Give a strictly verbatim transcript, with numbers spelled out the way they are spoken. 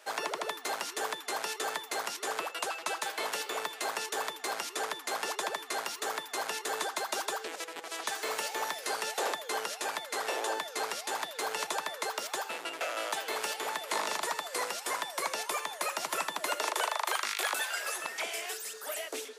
Whatever you